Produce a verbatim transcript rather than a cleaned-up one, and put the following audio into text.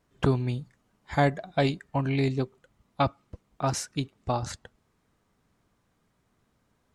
to me, had I only looked up as it passed.